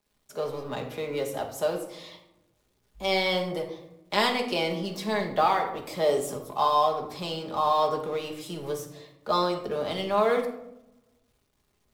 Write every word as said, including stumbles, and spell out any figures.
This goes with my previous episodes. And Anakin, he turned dark because of all the pain, all the grief he was going through. And in order